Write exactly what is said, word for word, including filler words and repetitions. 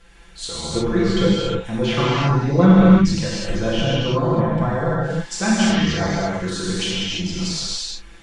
So the priesthood and the shrine of the Olympians kept possession of the Roman Empire centuries after the crucifixion of Jesus.